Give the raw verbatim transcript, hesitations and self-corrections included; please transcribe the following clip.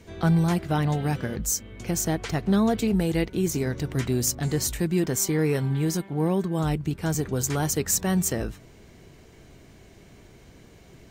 Unlike vinyl records, cassette technology made it easier to produce and distribute Assyrian music worldwide because it was less expensive.